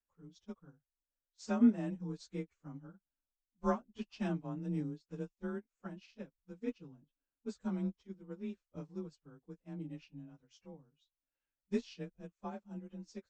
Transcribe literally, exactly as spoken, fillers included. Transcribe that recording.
crews took her. Some men who escaped from her brought to Chambon the news that a third French ship, the Vigilant, was coming to the relief of Louisbourg with ammunition and other stores. This ship had five hundred six